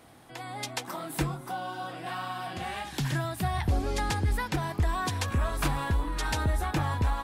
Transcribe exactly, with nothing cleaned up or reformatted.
Con su cola